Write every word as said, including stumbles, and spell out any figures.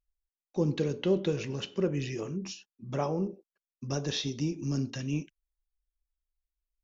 Contra totes les previsions, Brown va decidir mantenir